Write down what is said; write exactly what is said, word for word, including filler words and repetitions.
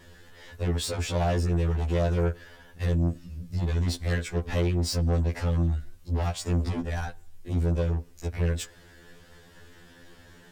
They were socializing, they were together, and you know, these parents were paying someone to come watch them do that, even though the parents